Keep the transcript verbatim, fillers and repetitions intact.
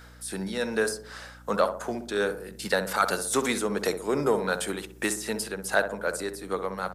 Funktionierendes und auch Punkte, die dein Vater sowieso mit der Gründung natürlich bis hin zu dem Zeitpunkt, als ihr jetzt übernommen habt,